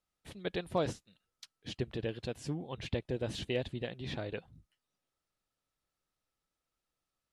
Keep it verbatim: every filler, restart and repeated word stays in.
Mit den Fäusten, stimmte der Ritter zu und steckte das Schwert wieder in die Scheide.